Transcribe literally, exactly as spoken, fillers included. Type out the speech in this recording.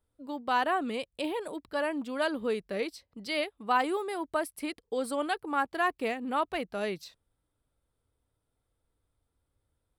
गुब्बारामे एहन उपकरण जुड़ल होइत अछि जे वायुमे उपस्थित ओजोनक मात्राकेँ नपैत अछि।